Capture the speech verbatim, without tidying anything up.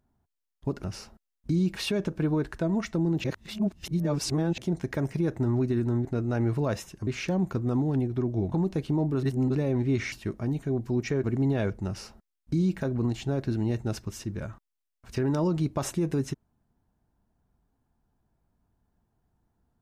Вот нас. И все это приводит к тому, что мы начинаем с каким-то конкретным выделенным над нами власть, вещам к одному, а не к другому. Мы таким образом изменяем вещью, они как бы получают, применяют нас и как бы начинают изменять нас под себя. В терминологии последовательности